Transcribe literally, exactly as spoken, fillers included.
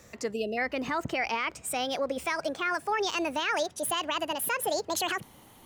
of the American Health Care Act, saying it will be felt in California and the Valley. She said rather than a subsidy, make sure health